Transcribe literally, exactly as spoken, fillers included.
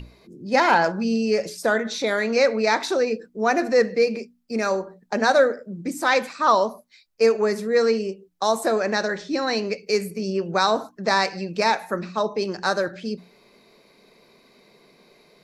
yeah, we started sharing it. We actually, one of the big, you know, another, besides health, it was really also another healing is the wealth that you get from helping other people.